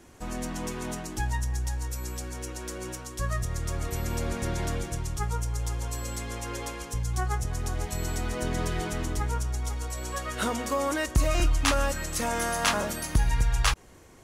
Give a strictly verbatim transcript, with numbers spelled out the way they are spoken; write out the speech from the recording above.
I'm gonna take my time.